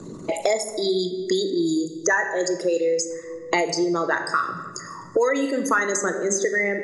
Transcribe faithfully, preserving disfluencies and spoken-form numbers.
S E B E dot educators at gmail dot com. Or you can find us on Instagram